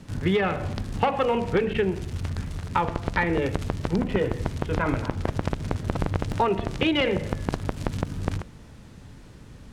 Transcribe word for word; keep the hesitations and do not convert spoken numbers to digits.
Wir hoffen und wünschen auf eine gute Zusammenarbeit. Und Ihnen